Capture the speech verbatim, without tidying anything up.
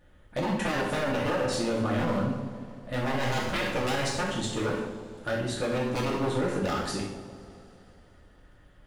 I didn't try to found a heresy of my own, and when I had put the last touches to it, I discovered that it was orthodoxy.